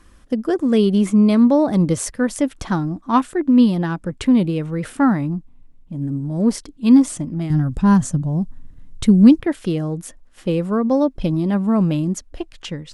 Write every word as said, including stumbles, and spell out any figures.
The good lady's nimble and discursive tongue offered me an opportunity of referring, in the most innocent manner possible, to Winterfield's favorable opinion of Romayne's pictures.